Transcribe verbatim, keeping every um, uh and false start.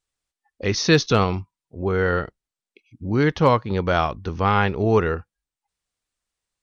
a system where we're talking about divine order